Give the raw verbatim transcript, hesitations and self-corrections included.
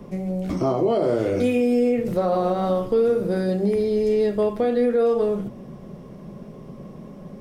Ah ouais. Il va revenir auprès du lheureux.